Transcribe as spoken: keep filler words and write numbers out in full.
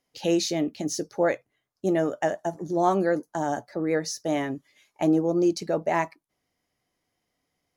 education can support, you know, a, a longer uh, career span, and you will need to go back